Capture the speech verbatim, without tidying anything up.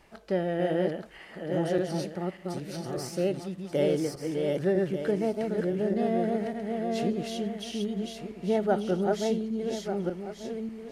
dont je suis pentif, je sais, dit-elle, veux-tu connaître le bonheur? Chine, chine, chine, viens voir comment chine, chine.